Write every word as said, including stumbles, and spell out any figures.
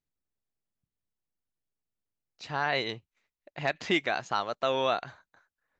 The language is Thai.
ใช่แฮตทริกอะสามประตูอะ